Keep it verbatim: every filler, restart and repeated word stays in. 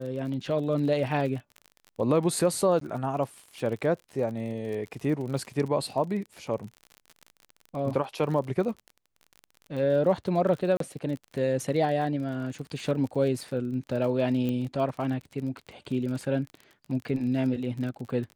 يعني ان شاء الله نلاقي حاجة. والله بص يا اسطى، انا اعرف شركات يعني كتير وناس كتير بقى اصحابي في شرم. انت اه. رحت شرم قبل كده؟ آه، رحت مرة كده بس كانت آه، سريعة يعني ما شفت الشرم كويس، فانت لو يعني تعرف عنها كتير ممكن تحكي لي مثلا، ممكن نعمل ايه هناك وكده.